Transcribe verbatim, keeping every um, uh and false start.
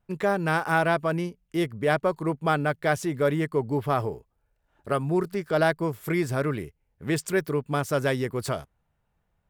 मन्का नाआरा पनि एक व्यापक रूपमा नक्कासी गरिएको गुफा हो र मूर्तिकलाको फ्रिजहरूले विस्तृत रूपमा सजाइएको छ।